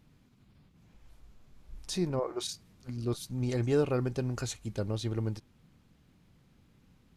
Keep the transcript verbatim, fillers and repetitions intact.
Sí, no, los, los, ni el miedo realmente nunca se quita, ¿no? Simplemente